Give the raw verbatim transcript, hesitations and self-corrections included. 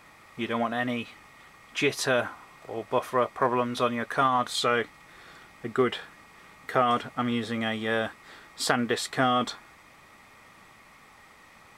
You don't want any jitter or buffer problems on your card, so a good card. I'm using a uh, SanDisk card.